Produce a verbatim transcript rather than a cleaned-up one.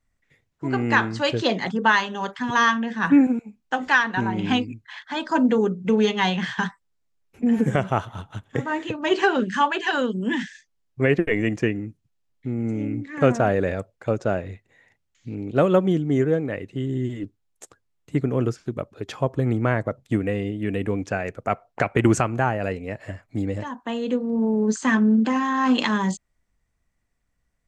อืผู้มกำกับช่วยจะเขียนอธิบายโน้ตข้างล่างด้วยค่ะอืมต้องการอือะไรให้ม ให้คนดูดูยังไงคะเออเพราะบางทีไม่ถึงเข้าไม่ถึงไม่ถึงจริงๆอืมจริงค่ะเข้าใจเลยครับเข้าใจอืมแล้วแล้วมีมีเรื่องไหนที่ที่คุณอ้นรู้สึกแบบเออชอบเรื่องนี้มากแบบอยู่ในอยู่ในดวงใจแบบแบบกลับไปดูซ้ำได้อะไรอย่างเงี้ยอ่ะมีไหมฮะกลับไปดูซ้ำได้อ่า